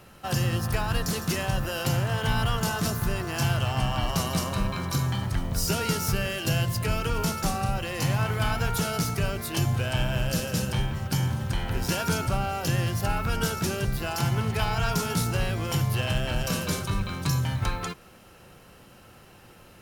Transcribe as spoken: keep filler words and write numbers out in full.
Got it together and I don't have a thing at all. So you say let's go to a party, I'd rather just go to bed. Cause everybody's having a good time and God I wish they were dead.